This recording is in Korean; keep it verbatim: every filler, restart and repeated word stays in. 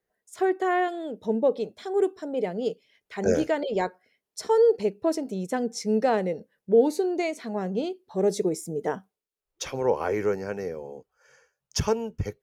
설탕 범벅인 탕후루 판매량이 네. 단기간에 약 천백 퍼센트 이상 증가하는 모순된 상황이 벌어지고 있습니다. 참으로 아이러니하네요. 천백